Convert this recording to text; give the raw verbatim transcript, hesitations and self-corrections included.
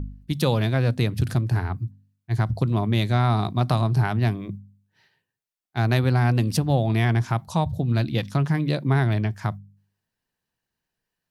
พี่โจเนี่ยก็จะเตรียมชุดคำถามนะครับคุณหมอเมย์ก็มาตอบคำถามอย่างในเวลาหนึ่งชั่วโมงเนี่ยนะครับครอบคลุมรายละเอียดค่อนข้างเยอะมากเลยนะครับ